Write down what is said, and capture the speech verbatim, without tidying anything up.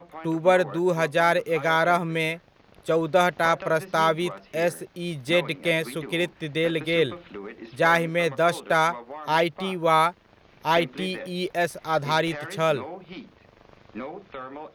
अक्टूबर दू हजार एगारहमे, चौदहटा प्रस्तावित एसइजेडकेँ स्वीकृति देल गेल, जाहिमे दसटा आइटी वा आइटीईएस आधारित छल।